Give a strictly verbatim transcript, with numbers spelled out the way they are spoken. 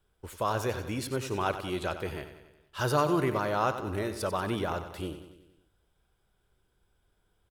حفاظ حدیث میں شمار کیے جاتے ہیں، ہزاروں روایات انہیں زبانی یاد تھیں۔